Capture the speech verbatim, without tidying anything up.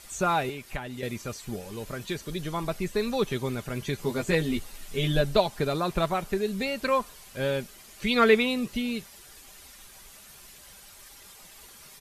e Cagliari-Sassuolo. Francesco Di Giovan Battista in voce, con Francesco Caselli e il Doc dall'altra parte del vetro. Eh, fino alle venti